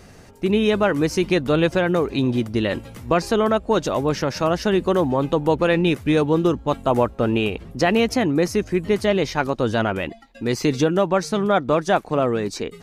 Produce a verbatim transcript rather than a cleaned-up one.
তিনি এবার মেসিকে দলে ফেরানোর ইঙ্গিত দিলেন। বার্সেলোনা কোচ অবশ্য সরাসরি কোনো মন্তব্য করেননি প্রিয় বন্ধুর প্রত্যাবর্তন নিয়ে, জানিয়েছেন মেসি ফিরতে চাইলে স্বাগত জানাবেন। মেসির জন্য বার্সেলোনার দরজা খোলা রয়েছে।